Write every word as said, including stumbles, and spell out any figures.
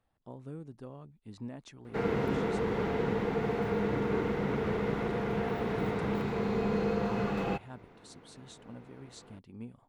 Although the dog is naturally a habit to subsist on a very scanty meal.